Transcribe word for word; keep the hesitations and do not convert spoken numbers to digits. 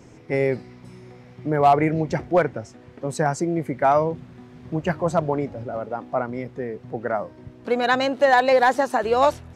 eh, me va a abrir muchas puertas. Entonces ha significado muchas cosas bonitas, la verdad, para mí este posgrado. Primeramente, darle gracias a Dios